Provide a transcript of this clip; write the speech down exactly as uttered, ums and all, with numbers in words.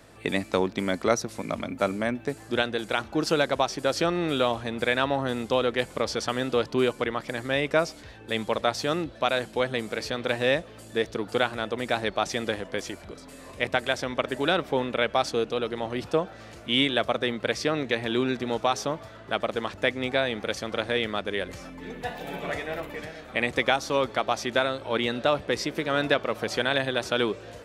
en esta última clase fundamentalmente. Durante el transcurso de la capacitación los entrenamos en todo lo que es procesamiento de estudios por imágenes médicas, la importación para después la impresión tres D de estructuras anatómicas de pacientes específicos. Esta clase en particular fue un repaso de todo lo que hemos visto y la parte de impresión, que es el último paso, la parte más técnica de impresión tres D y materiales. En este caso, capacitar orientado específicamente a profesionales de la salud,